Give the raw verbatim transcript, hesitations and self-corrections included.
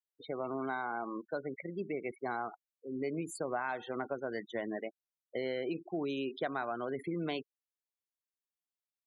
Facevano una cosa incredibile che si chiama Le Nuits Sauvages, una cosa del genere, eh, in cui chiamavano dei filmmaker